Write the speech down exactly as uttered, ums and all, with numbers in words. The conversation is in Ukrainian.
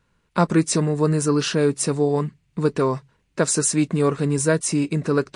А при цьому вони залишаються в ООН, ВТО та Всесвітній організації інтелектуальної